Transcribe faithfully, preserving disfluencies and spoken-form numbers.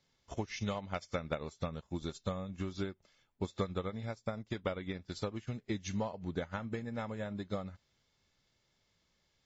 خوشنام هستند در استان خوزستان، جزو استاندارانی هستند که برای انتصابشون اجماع بوده هم بین نمایندگان